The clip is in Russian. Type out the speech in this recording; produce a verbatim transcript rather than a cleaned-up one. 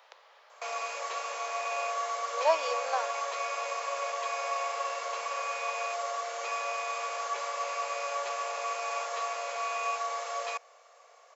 Взаимно.